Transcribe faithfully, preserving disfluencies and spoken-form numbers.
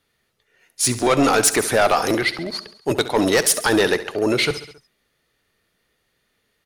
Sie wurden als Gefährder eingestuft und bekommen jetzt eine elektronische